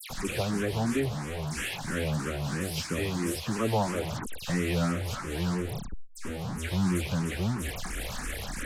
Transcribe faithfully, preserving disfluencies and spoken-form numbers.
le Karim Lagrande. Et c'est vraiment un rêve. Et euh,